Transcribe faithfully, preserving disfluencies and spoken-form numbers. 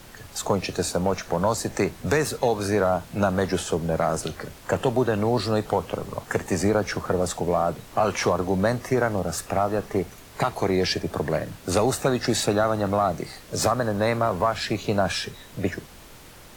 s kojim ćete se moći ponositi bez obzira na međusobne razlike. Kad to bude nužno i potrebno, kritizirat ću hrvatsku vladu, ali ću argumentirano raspravljati kako riješiti probleme. Zaustavit ću iseljavanje mladih. Za mene nema vaših i naših. Biću